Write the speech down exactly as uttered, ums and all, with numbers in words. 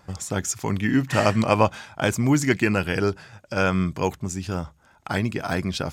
Saxophon geübt haben, aber als Musiker generell ähm, braucht man sicher einige Eigenschaften,